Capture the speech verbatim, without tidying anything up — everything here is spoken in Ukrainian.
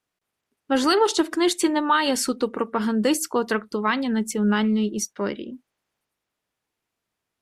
Важливо, що в книжці немає суто пропагандистського трактування національної історії.